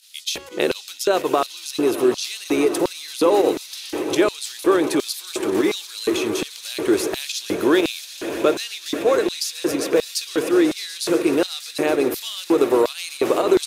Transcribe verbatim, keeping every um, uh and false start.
and opens up about losing his virginity at twenty years old. Joe is referring to his first real relationship with actress Ashley Greene, but then he reportedly says he spent two or three years hooking up and having fun with a variety of other